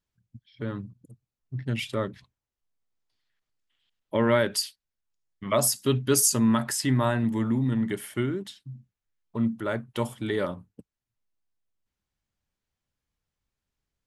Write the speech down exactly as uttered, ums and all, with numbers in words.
Schön. Okay, stark. Alright. Was wird bis zum maximalen Volumen gefüllt und bleibt doch leer?